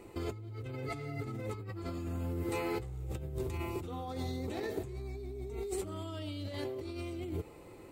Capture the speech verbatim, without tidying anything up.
Soy de ti, soy de ti.